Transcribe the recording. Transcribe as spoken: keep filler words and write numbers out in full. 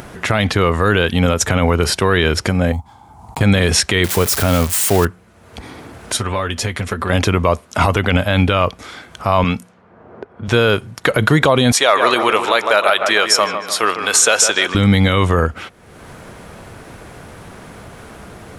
trying to avert it, you know, that's kind of where the story is. Can they, can they escape what's kind of for sort of already taken for granted about how they're going to end up? Um, the a Greek audience, yeah, really would have liked that idea of some sort of necessity looming over.